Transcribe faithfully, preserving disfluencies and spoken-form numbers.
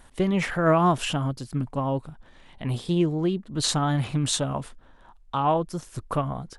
"Finish her off," shouted McCloud, and he leaped beside himself out of the cart.